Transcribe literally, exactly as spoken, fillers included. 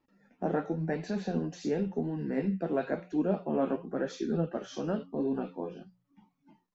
La recompensa s'anuncien comunament per la captura o la recuperació d'una persona o d'una cosa.